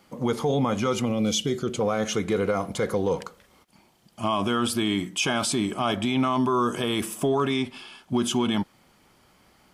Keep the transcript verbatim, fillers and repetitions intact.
withhold my judgment on this speaker till I actually get it out and take a look. Uh, there's the chassis I D number A forty, which would